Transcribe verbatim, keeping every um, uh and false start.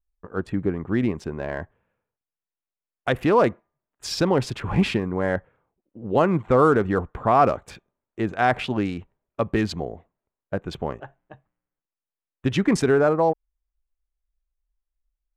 or two good ingredients in there. I feel like similar situation where one third of your product is actually abysmal at this point. Did you consider that at all?